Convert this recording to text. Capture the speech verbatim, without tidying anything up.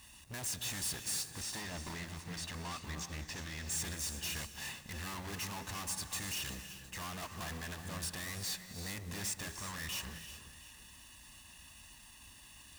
Massachusetts, the state, I believe, of Mister Motley's nativity and citizenship, in her original constitution, drawn up by men of those days, made this declaration: